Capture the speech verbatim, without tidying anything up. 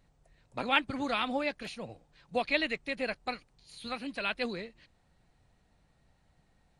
भगवान प्रभु राम हो या कृष्ण हो, वो अकेले दिखते थे रथ पर सुदर्शन चलाते हुए,